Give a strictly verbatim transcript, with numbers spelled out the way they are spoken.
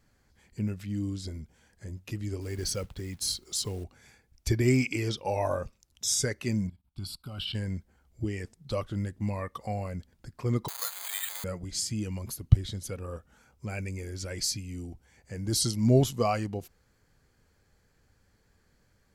interviews and, and give you the latest updates. So today is our second discussion with Doctor Nick Mark on the clinical presentation that we see amongst the patients that are landing in his I C U. And this is most valuable